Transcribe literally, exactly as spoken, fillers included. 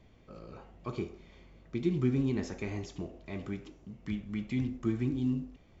uh okay between breathing in a secondhand smoke and breath be between breathing in